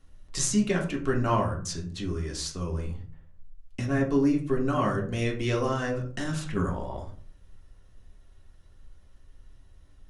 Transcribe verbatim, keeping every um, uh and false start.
To seek after Bernard, said Julius slowly. And I believe Bernard may be alive after all.